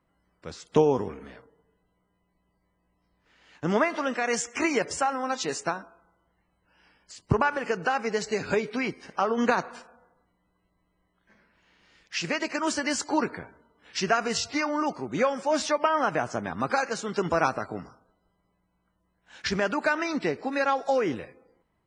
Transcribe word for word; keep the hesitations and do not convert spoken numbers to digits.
păstorul meu. În momentul în care scrie psalmul acesta, probabil că David este hăituit, alungat. Și vede că nu se descurcă. Și David știe un lucru. Eu am fost cioban la viața mea, măcar că sunt împărat acum. Și mi-aduc aminte cum erau oile.